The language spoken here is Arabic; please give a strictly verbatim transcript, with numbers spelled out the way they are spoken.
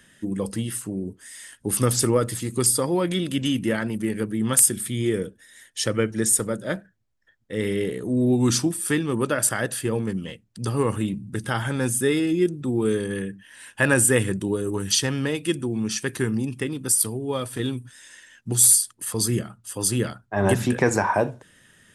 ولطيف و... وفي نفس الوقت فيه قصة. هو جيل جديد يعني بي- بيمثل فيه شباب لسه بادئة. إيه، وشوف فيلم بضع ساعات في يوم ما، ده رهيب، بتاع هنا الزاهد وهنا الزاهد و- وهشام ماجد ومش فاكر مين تاني، بس هو فيلم، بص، فظيع فظيع انا في جدا. كذا حد